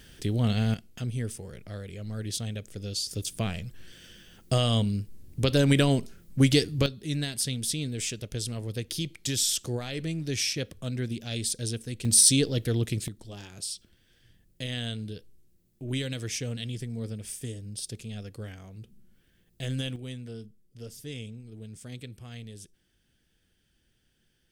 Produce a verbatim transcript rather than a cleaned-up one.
Do you want to? I'm here for it already. I'm already signed up for this. That's fine. Um, but then we don't, we get, but in that same scene, there's shit that pisses me off where they keep describing the ship under the ice as if they can see it like they're looking through glass. And we are never shown anything more than a fin sticking out of the ground. And then when the, the thing, when Frankenpine is